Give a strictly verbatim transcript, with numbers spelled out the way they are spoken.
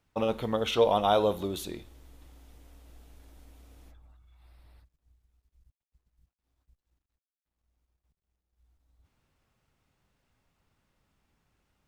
on a commercial on I Love Lucy.